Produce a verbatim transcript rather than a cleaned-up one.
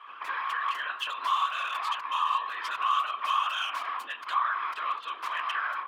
Tamales and mollies and on Nevada, the dark throats of winter.